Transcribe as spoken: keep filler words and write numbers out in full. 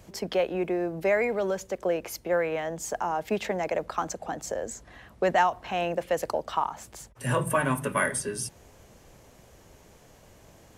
to get you to very realistically experience uh, future negative consequences without paying the physical costs. To help fight off the viruses,